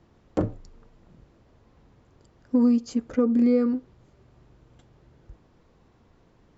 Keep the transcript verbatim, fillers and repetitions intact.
выйти проблем